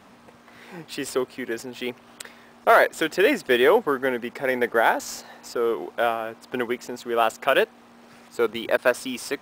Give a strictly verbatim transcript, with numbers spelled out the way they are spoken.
She's so cute, isn't she? Alright, so today's video we're going to be cutting the grass. So uh, it's been a week since we last cut it. So the F S E six